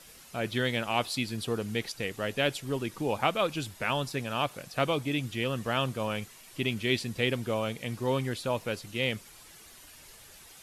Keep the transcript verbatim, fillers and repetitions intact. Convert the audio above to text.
uh, during an off-season sort of mixtape, right? That's really cool. How about just balancing an offense? How about getting Jaylen Brown going, getting Jason Tatum going, and growing yourself as a game?